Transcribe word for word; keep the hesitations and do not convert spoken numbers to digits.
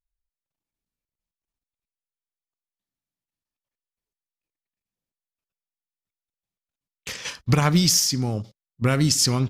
Bravissimo, bravissimo.